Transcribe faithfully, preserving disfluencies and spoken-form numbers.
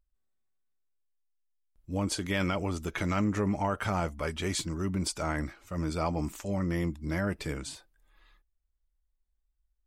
Once again, that was the Conundrum Archive by Jason Rubinstein from his album Four Named Narratives.